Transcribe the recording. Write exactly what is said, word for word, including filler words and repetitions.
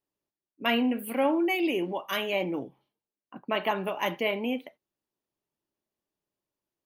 Mae'n frown ei liw a'i enw, ac mae ganddo adenydd